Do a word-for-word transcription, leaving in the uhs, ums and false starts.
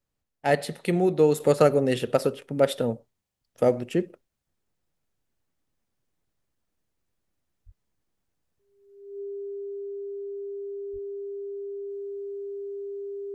Aí, tipo, que mudou os protagonistas, passou, tipo, o bastão. Foi algo do tipo?